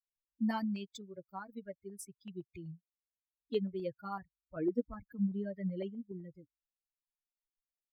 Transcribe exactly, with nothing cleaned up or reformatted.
நான் நேற்று ஒரு கார் விபத்தில் சிக்கிவிட்டேன். என்னுடைய கார் பழுது பார்க்க முடியாத நிலையில் உள்ளது.